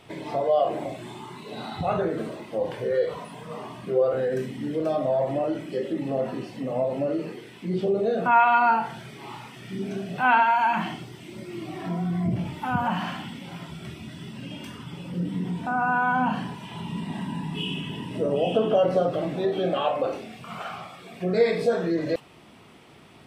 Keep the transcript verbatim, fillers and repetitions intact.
How okay. You are a, even a normal, epiglottis normal. You சொல்லுங்க. Ah. Ah. Ah. Ah. Your vocal cords are completely normal. Today itself you